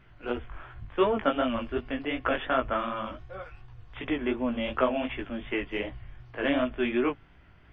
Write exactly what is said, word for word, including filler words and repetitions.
그래서 저 단단한 저 밴딩 가샤다 지리 리고네 가공 시선 세제 다른 또 유럽